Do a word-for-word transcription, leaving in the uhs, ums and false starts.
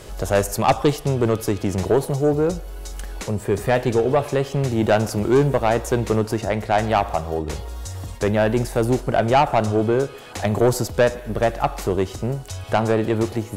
Das heißt, zum Abrichten benutze ich diesen großen Hobel und für fertige Oberflächen, die dann zum Ölen bereit sind, benutze ich einen kleinen Japan-Hobel. Wenn ihr allerdings versucht, mit einem Japan-Hobel ein großes Brett abzurichten, dann werdet ihr wirklich